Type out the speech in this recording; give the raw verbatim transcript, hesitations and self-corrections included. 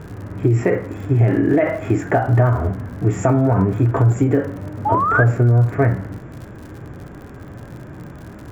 He said he had let his guard down with someone he considered a personal friend.